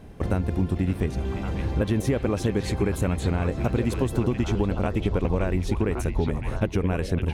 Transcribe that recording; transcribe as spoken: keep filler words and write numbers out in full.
Importante punto di difesa. L'Agenzia per la Cybersicurezza Nazionale ha predisposto dodici buone pratiche per lavorare in sicurezza, come aggiornare sempre